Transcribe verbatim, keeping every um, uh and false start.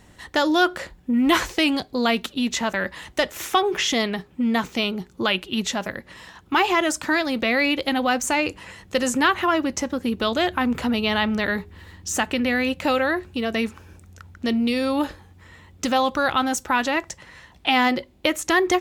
that look nothing like each other, that function nothing like each other. My head is currently buried in a website that is not how I would typically build it. I'm coming in, I'm their secondary coder, you know, they've the new developer on this project, and it's done